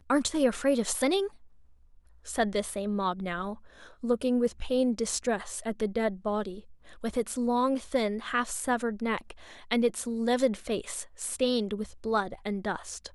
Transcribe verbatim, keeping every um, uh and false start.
"Aren't they afraid of sinning?" said the same mob now, looking with pained distress at the dead body, with its long, thin, half-severed neck and its livid face stained with blood and dust.